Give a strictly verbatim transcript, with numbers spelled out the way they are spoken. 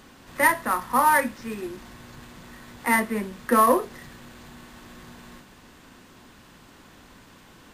That's a hard G. As in goat,